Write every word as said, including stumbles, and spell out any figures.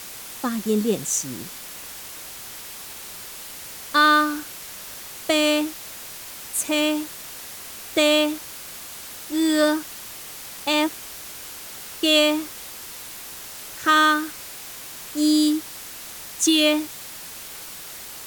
发音练习。啊、呗、切、得、呃、f、ge、哈、一、接。